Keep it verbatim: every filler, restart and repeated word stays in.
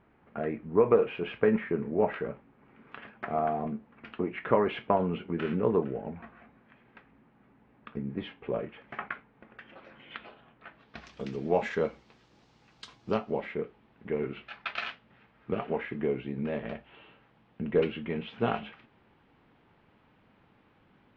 a rubber suspension washer, um, which corresponds with another one in this plate, and the washer, that washer goes, that washer goes in there and goes against that.